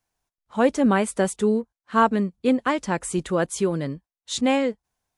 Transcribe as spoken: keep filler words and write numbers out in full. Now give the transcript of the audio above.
Heute meisterst du, haben, in Alltagssituationen, schnell,